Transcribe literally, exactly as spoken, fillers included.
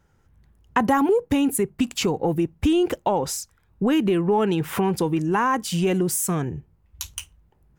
Adamu paints a picture of a pink horse wey dey run in front of a large yellow sun.